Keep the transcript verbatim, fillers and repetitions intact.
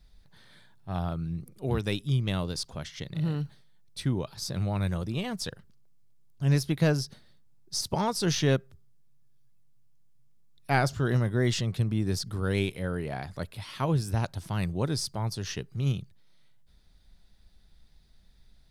um, or they email this question mm-hmm. in to us and want to know the answer. And it's because sponsorship, as per immigration, can be this gray area. Like, how is that defined? What does sponsorship mean?